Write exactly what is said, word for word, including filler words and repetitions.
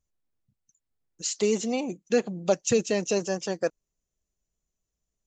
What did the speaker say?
stage नहीं देख, बच्चे चें चें चें चें कर